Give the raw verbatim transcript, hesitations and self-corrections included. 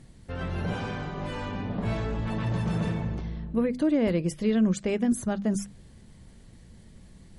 Во Викторија е регистриран уште еден смртен